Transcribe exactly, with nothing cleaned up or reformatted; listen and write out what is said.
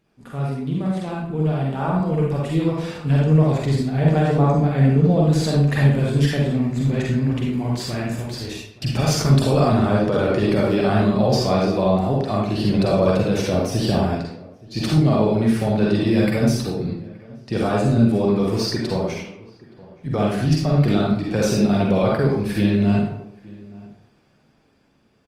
Quasi Niemandsland, ohne einen Namen, ohne Papiere und hat nur noch auf diesen Einreisemappen eine Nummer und ist dann keine Persönlichkeit, sondern zum Beispiel nur noch die Nummer zweiundvierzig. Die Passkontrolleinheit bei der P K W-Ein- und Ausreise waren hauptamtliche Mitarbeiter der Staatssicherheit. Sie trugen aber Uniform der D D R-Grenztruppen. Die Reisenden wurden bewusst getäuscht. Über ein Fließband gelangten die Pässe in eine Baracke und fielen in ein